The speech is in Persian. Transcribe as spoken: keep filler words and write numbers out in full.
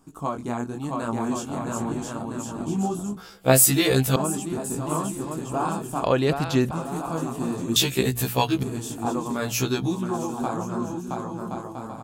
کارگردانی نمایش نمایش این موضوع وسیله انتقالش به تهران و فعالیت جدی کاری که به شکل اتفاقی بهش علاقه‌مند شده بود رو فراهم